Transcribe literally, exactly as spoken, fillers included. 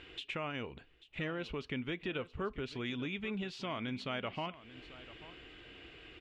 child. Harris was convicted of purposely leaving his son inside a hot